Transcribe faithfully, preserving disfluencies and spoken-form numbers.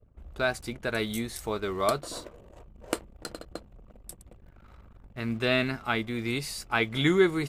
plastic that I use for the rods. And then I do this. I glue everything